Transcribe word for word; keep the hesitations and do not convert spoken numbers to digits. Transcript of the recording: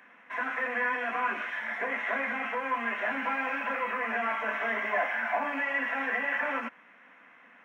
Stuck in behind the bunch. They straighten up boom. The Empire Little brings them up the straight here. On the inside, here comes.